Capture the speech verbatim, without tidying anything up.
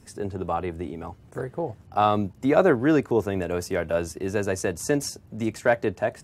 into the body of the email. Very cool. Um, the other really cool thing that O C R does is, as I said, since the extracted text